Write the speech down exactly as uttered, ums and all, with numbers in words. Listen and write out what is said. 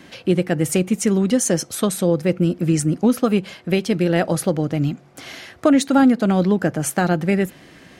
и дека десетици луѓе се со соодветни визни услови веќе биле ослободени. Поништувањето на одлуката стара две